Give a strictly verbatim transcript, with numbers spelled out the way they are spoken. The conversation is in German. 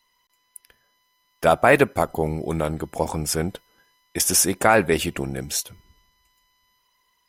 Da beide Packungen unangebrochen sind, ist es egal, welche du nimmst.